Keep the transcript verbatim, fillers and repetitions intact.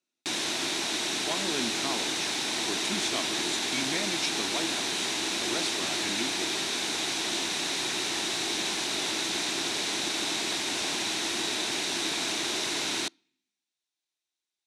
While in college, for two summers, he managed the Lighthouse, a restaurant in Newport.